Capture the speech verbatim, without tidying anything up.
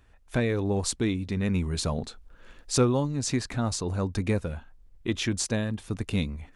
fail or speed in any result. So long as his castle held together, it should stand for the king.